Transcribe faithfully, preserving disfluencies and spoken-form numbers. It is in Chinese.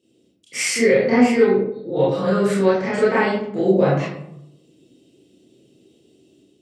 是，但是我朋友说，他说大英博物馆它